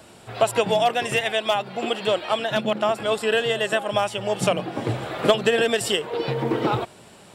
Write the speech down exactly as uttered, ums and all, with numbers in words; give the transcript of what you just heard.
parce que bon organiser événement bu mu di doon am na importance mais aussi relayer les informations moo ëpp solo donc di leen remercier.